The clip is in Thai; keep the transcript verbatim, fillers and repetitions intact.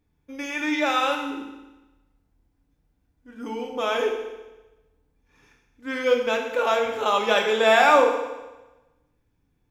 นี้หรือยังรู้ไหมเรื่องนั้นกลายเป็นข่าวใหญ่ไปแล้ว